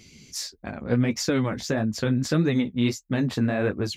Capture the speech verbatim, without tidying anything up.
Uh, it makes so much sense. And something you mentioned there that was